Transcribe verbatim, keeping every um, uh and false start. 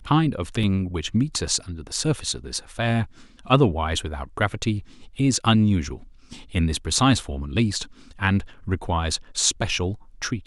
kind of thing which meets us under the surface of this affair, otherwise without gravity, is unusual, in this precise form at least, and requires special treatment.